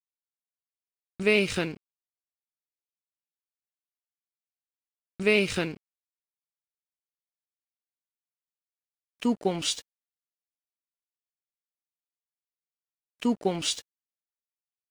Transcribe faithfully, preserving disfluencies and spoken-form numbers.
wegen wegen toekomst toekomst